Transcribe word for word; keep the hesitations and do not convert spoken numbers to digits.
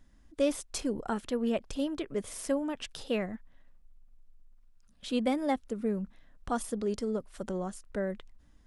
This too after we had tamed it with so much care. She then left the room, possibly to look for the lost bird.